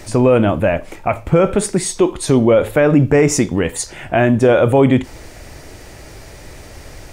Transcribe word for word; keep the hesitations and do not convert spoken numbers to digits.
To learn out there. I've purposely stuck to uh, fairly basic riffs and uh, avoided